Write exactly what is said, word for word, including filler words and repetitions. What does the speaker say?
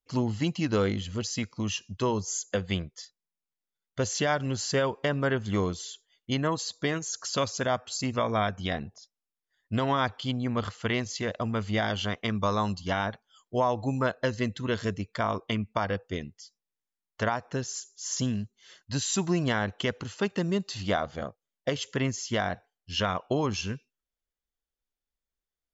vinte e dois, versículos doze a vinte. Passear no céu é maravilhoso e não se pense que só será possível lá adiante. Não há aqui nenhuma referência a uma viagem em balão de ar ou alguma aventura radical em parapente. Trata-se, sim, de sublinhar que é perfeitamente viável experienciar já hoje